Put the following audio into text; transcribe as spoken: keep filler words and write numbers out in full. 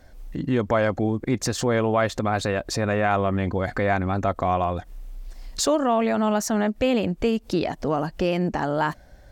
jopa joku itsesuojeluvaisto vähän se, siellä jäällä on niin kuin ehkä jäänyt vähän taka-alalle. Sun rooli on olla sellainen pelin tekijä tuolla kentällä.